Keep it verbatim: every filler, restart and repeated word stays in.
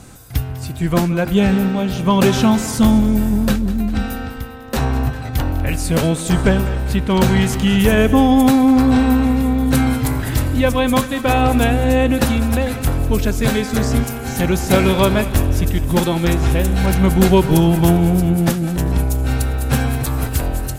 Si tu vends de la bière, moi je vends des chansons. Elles seront superbes si ton whisky est bon. Y a vraiment que les barmen qui m'aident pour chasser mes soucis, c'est le seul remède. Si tu te gourdes dans mes ailes, moi je me bourre au bourbon.